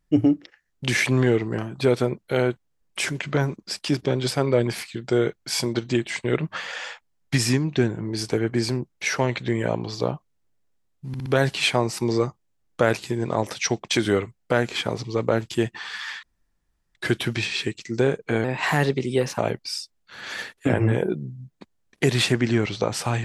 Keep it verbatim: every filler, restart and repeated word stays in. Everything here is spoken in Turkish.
Hı hı. Düşünmüyorum ya. Zaten e, çünkü ben ki bence sen de aynı fikirdesindir diye düşünüyorum. Bizim dönemimizde ve bizim şu anki dünyamızda belki şansımıza, belki'nin altı çok çiziyorum. Belki şansımıza, belki kötü bir şekilde e, Ee, her bilgiye sahibiz. Yani erişebiliyoruz daha, sahip